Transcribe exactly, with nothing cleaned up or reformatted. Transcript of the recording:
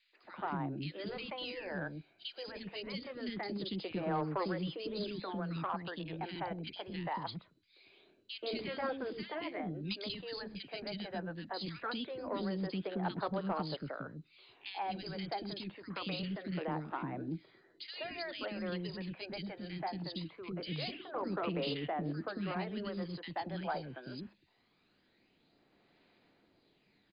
crime. In the same year, he was convicted and sentenced to jail for receiving stolen property and petty theft. In two thousand seven, McHugh was convicted of obstructing or resisting a public officer, and he was sentenced to probation for that crime. Two years later, he was convicted and sentenced to additional probation for driving with a suspended license.